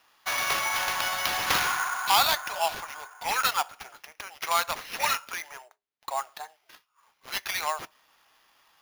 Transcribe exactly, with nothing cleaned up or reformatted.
I'd like to offer you a golden opportunity to enjoy the full premium content, weekly or